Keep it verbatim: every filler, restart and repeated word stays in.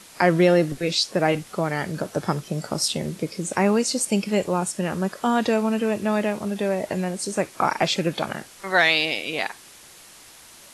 I really wish that I'd gone out and got the pumpkin costume, because I always just think of it last minute. I'm like, oh, do I want to do it? No, I don't want to do it. And then it's just like, oh, I should have done it. Right, yeah.